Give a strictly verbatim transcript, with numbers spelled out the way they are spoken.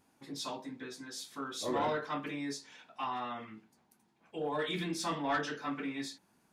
consulting business for smaller okay. companies, um, or even some larger companies.